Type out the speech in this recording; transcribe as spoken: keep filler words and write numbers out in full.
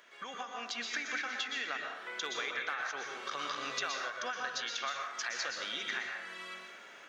鹿化公鸡飞不上去了，就围着大树哼哼叫着转了几圈才算离开。